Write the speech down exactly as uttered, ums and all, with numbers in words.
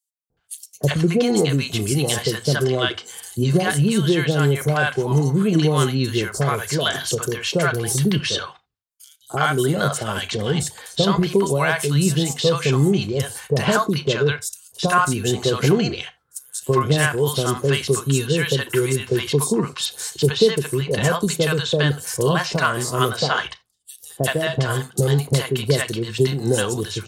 At the beginning of each meeting, I said something like, you've got users on your platform who really want to use your products less, but they're struggling to do so. Oddly enough, I explained, some people were actually using social media to help each other stop using social media. For example, some Facebook users had created Facebook groups specifically to help each other spend less time on the site. At that time, many tech executives didn't know this was